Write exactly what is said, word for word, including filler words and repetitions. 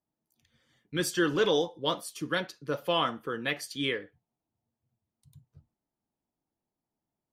Mister Little wants to rent the farm for next year.